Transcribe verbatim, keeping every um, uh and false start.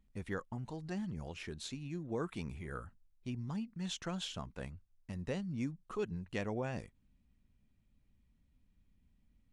If your Uncle Daniel should see you working here, he might mistrust something, and then you couldn't get away.